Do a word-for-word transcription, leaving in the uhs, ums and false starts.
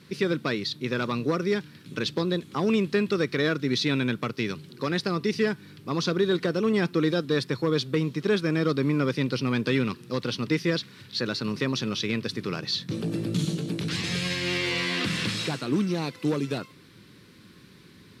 del País y de La Vanguardia responden a un intento de crear división en el partido. Con esta noticia vamos a abrir el Cataluña Actualidad de este jueves veintitrés de enero de mil novecientos noventa y uno. Otras noticias se las anunciamos en los siguientes titulares. Cataluña Actualidad.